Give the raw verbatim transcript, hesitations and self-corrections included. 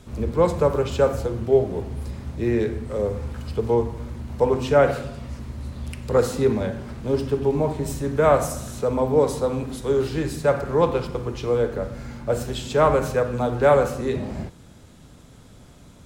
Не просто обращаться к Богу, и чтобы получать просимое, но и чтобы мог из себя, самого, сам, свою жизнь, вся природа, чтобы у человека освещалась и обновлялась, и